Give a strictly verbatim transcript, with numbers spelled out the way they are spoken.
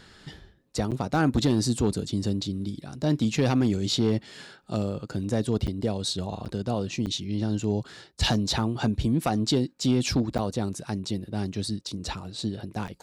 讲法，当然不见得是作者亲身经历啦，但的确他们有一些呃，可能在做田调的时候啊，得到的讯息，因为像是说很常很频繁接接触到这样子案件的，当然就是警察是很大一块。